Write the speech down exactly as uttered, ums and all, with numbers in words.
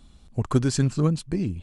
What could this influence be?